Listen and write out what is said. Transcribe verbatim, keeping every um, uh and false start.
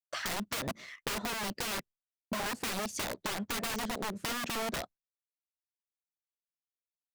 台本，然后一个模仿小段，大概就是五分钟的。